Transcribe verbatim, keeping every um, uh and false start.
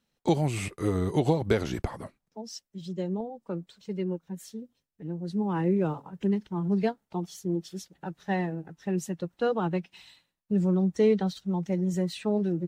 Orange, euh, Aurore Berger, pardon. La France, évidemment, comme toutes les démocraties, malheureusement, a eu à connaître un regain d'antisémitisme après, euh, après le sept octobre, avec une volonté d'instrumentalisation de, de